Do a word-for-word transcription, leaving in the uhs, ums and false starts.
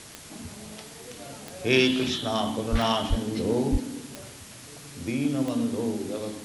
हे कृष्णा करुणा सिंधु दीनबंधु जगत